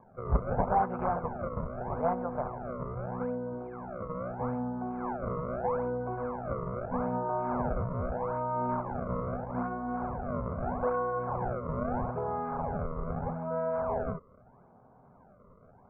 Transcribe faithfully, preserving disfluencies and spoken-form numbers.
Daniel Bell.